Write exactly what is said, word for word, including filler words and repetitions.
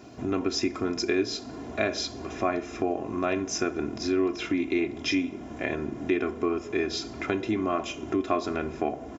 Number sequence is S five four nine seven zero three eight G and date of birth is twentieth March two thousand four.